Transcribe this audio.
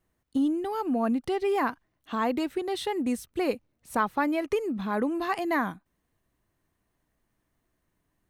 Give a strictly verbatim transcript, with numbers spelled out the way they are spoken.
ᱤᱧ ᱱᱚᱶᱟ ᱢᱚᱱᱤᱴᱚᱨ ᱨᱮᱭᱟᱜ ᱦᱟᱭᱼᱰᱮᱯᱷᱤᱱᱤᱥᱚᱱ ᱰᱤᱥᱯᱞᱮ ᱥᱟᱯᱷᱟ ᱧᱮᱞᱛᱮᱧ ᱵᱷᱟᱹᱲᱩᱢᱵᱷᱟᱜ ᱮᱱᱟ ᱾